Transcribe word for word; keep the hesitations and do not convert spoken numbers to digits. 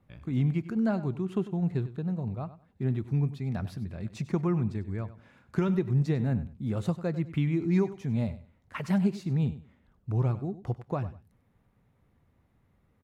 그 임기 끝나고도 소송은 계속되는 건가? 이런 이제 궁금증이 남습니다. 지켜볼 문제고요. 그런데 문제는 이 여섯 가지 비위 의혹 중에 가장 핵심이 뭐라고? 법관.